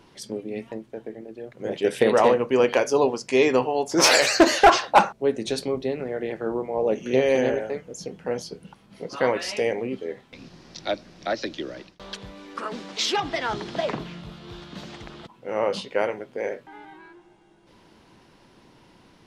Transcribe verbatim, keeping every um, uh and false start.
next movie I think that they're gonna do. And then J K Rowling will be like, Godzilla was gay the whole time. Wait, they just moved in and they already have her room all like pink yeah, and everything? That's impressive. It's kind of like Stan Lee there. I, I think you're right. Go jump in a lake! Oh, she got him with that.